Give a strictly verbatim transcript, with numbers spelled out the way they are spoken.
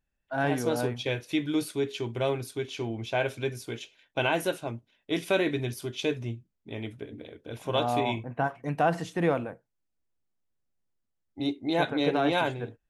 في حاجة اسمها ايوه ايوه. سويتشات، في بلو سويتش وبراون سويتش ومش عارف ريد سويتش. فانا عايز افهم ايه الفرق بين السويتشات دي، يعني ب... ب... الفروقات في اه، ايه؟ انت انت عايز تشتري ولا ايه؟ ي- يع- شكلك كده يعني عايز يعني تشتري.